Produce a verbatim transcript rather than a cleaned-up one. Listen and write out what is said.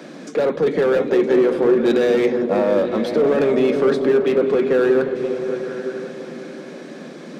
Got a plate carrier update video for you today. Uh, I'm still running the first beer beat up plate carrier.